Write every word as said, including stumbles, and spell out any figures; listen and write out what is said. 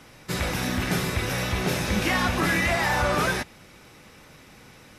Gabrielle.